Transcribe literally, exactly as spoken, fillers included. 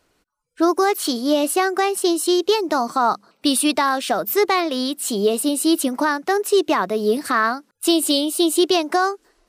如果企业相关信息变动后，必须到首次办理企业信息情况登记表的银行进行信息变更，